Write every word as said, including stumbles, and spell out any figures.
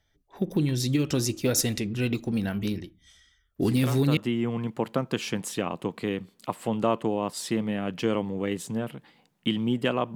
huku nyuzi joto zikiwa sentigredi kumi na mbili. Si tratta di un importante scienziato che ha fondato assieme a Jerome Weisner il Media Lab